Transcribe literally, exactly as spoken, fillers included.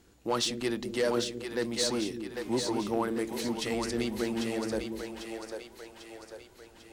Once you get it together, Once you get it let me together, see it. Rupert will go in and make a few changes, and he bring me in and let me